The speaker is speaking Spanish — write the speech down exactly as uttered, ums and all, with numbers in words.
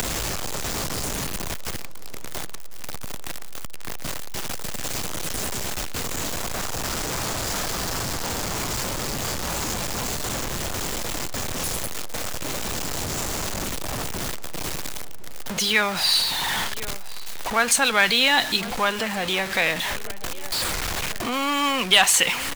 Dios, ¿cuál salvaría y cuál dejaría caer? Mm, ya sé.